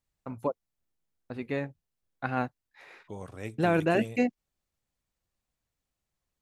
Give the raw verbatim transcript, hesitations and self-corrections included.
tan fuerte. Así que, ajá. La Correcto, es verdad es que que